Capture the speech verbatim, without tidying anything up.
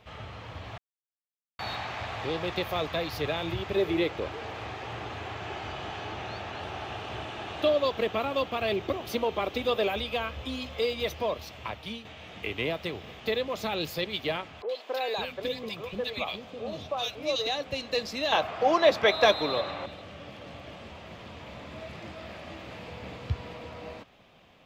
Comete falta y será libre directo. Todo preparado para el próximo partido de la Liga E A Sports, aquí en E A T V. Tenemos al Sevilla contra el Atlético de Bilbao. Un partido de alta intensidad, un espectáculo.